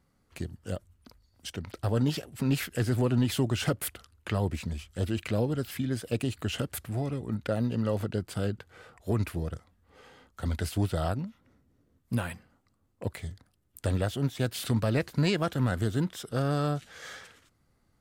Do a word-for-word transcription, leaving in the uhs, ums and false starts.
geben. Ja, stimmt. Aber nicht, nicht, es wurde nicht so geschöpft, glaube ich nicht. Also ich glaube, dass vieles eckig geschöpft wurde und dann im Laufe der Zeit rund wurde. Kann man das so sagen? Nein. Okay. Dann lass uns jetzt zum Ballett. Nee, warte mal, wir sind... Äh,